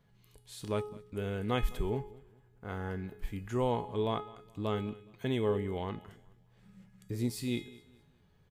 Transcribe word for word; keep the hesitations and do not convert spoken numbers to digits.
select the knife tool, and if you draw a line anywhere you want, as you can see,